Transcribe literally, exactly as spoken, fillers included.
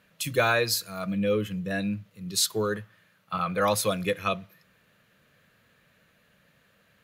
two guys, uh, Manoj and Ben, in Discord. Um, they're also on GitHub.